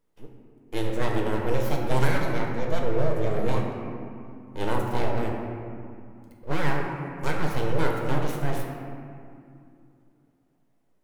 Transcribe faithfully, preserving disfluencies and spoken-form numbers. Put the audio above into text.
Entrambi non volessero girare da vedere l'odio again. And off they went. Well, that was enough, no discretion.